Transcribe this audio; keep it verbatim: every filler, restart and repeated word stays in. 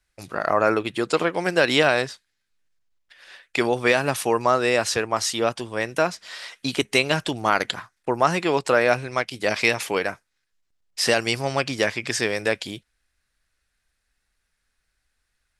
comprar. Ahora, lo que yo te recomendaría es que vos veas la forma de hacer masivas tus ventas y que tengas tu marca. Por más de que vos traigas el maquillaje de afuera, sea el mismo maquillaje que se vende aquí.